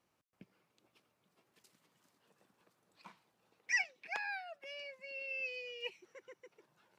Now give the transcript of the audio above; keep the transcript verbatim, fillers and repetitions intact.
Good girl, Daisy!